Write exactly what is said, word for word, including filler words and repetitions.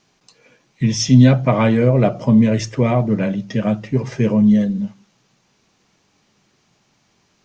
Il signa par ailleurs la première histoire de la littérature féronienne.